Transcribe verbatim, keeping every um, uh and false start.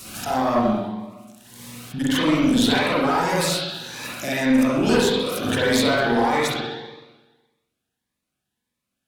um, between Zacharias and Elizabeth. Okay, Zacharias